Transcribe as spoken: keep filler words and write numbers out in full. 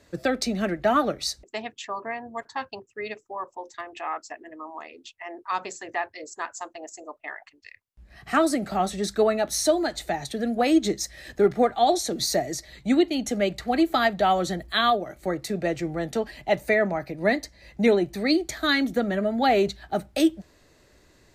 for thirteen hundred dollars. If they have children, we're talking three to four full-time jobs at minimum wage. And obviously that is not something a single parent can do. Housing costs are just going up so much faster than wages. The report also says you would need to make twenty-five dollars an hour for a two-bedroom rental at fair market rent, nearly three times the minimum wage of eight dollars.